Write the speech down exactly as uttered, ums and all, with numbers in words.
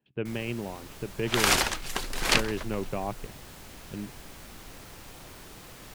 the main launch, the bigger, there is no docking. And